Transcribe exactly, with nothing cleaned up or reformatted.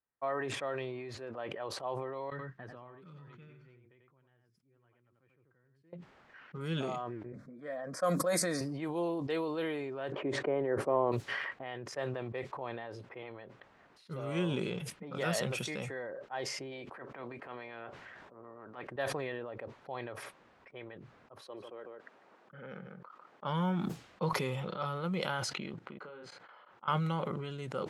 already starting to use it. Like El Salvador has already started okay. using Bitcoin as even like an official currency. Really? Um, yeah, in some places you will they will literally let you scan your phone and send them Bitcoin as a payment. So, really? Oh, yeah, that's in the future, I see crypto becoming a, or like definitely a, like a point of payment of some sort. Mm. Um. Okay. Uh, let me ask you, because I'm not really the